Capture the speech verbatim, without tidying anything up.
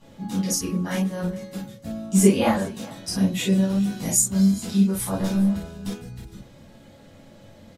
und dass wir gemeinsam diese Erde zu einem schöneren, besseren, liebevolleren